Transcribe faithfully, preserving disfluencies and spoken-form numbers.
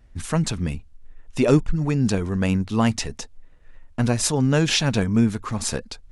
In front of me, the open window remained lighted, and I saw no shadow move across it.